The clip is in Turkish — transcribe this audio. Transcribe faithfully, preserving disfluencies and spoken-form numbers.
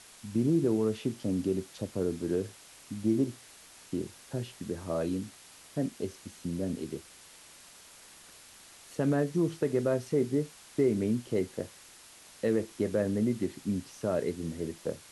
Biriyle uğraşırken gelip çatar öbürü, gelir ki taş gibi hain, hem eskisinden eli. Semerci usta geberseydi değmeyin keyfe. Evet gebermelidir inkisar edin herife.